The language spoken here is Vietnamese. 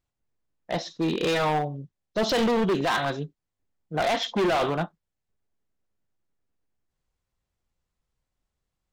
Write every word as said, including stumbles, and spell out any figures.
ét quy lờ nó sẽ lưu định dạng là gì? Là ét quy lờ luôn á.